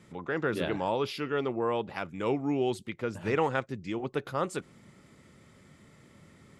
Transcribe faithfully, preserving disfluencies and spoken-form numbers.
Well, grandparents yeah. will give them all the sugar in the world, have no rules because they don't have to deal with the consequences.